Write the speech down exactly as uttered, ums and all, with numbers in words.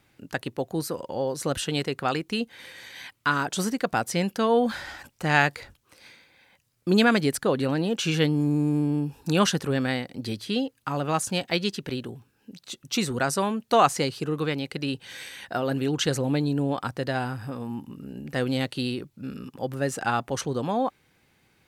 taký pokus o zlepšenie tej kvality. A čo sa týka pacientov, tak my nemáme detské oddelenie, čiže neošetrujeme deti, ale vlastne aj deti prídu. Či s úrazom, to asi aj chirurgovia niekedy len vylúčia zlomeninu a teda dajú nejaký obväz a pošlú domov.